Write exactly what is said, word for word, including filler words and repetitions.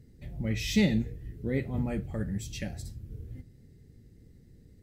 my shin right on my partner's chest.